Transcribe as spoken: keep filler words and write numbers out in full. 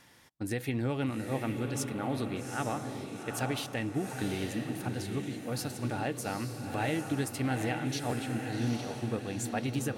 Und sehr vielen Hörerinnen und Hörern wird es genauso gehen. Aber jetzt habe ich dein Buch gelesen und fand es wirklich äußerst unterhaltsam, weil du das Thema sehr anschaulich und persönlich auch rüberbringst, weil dir dieser